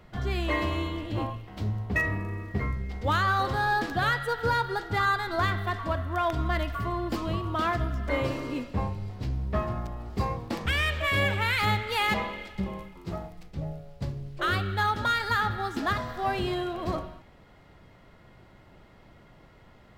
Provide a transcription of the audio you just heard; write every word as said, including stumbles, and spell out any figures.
While the gods of love look down and laugh at what romantic fools we mortals be. And, and yet, I know my love was not for you.